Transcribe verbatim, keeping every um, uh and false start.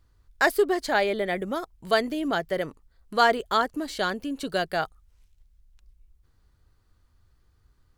అశుభఛాయల నడుమ వందేమాతరం, వారి ఆత్మ శాంతించుగాక!